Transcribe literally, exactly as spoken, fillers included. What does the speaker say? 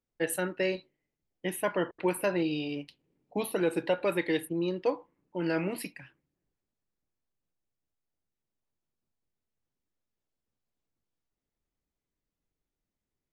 Interesante esa propuesta de justo las etapas de crecimiento con la música.